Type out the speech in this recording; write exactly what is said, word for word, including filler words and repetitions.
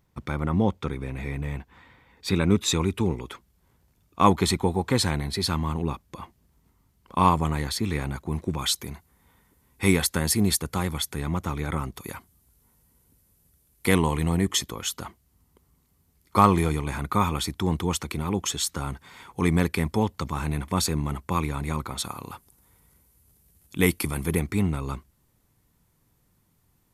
päivänä moottorivenheineen, sillä nyt se oli tullut. Aukesi koko kesäinen sisämaan ulappa. Aavana ja sileänä kuin kuvastin, heijastaen sinistä taivasta ja matalia rantoja. Kello oli noin yksitoista. Kallio, jolle hän kahlasi tuon tuostakin aluksestaan, oli melkein polttava hänen vasemman paljaan jalkansa alla. Leikkivän veden pinnalla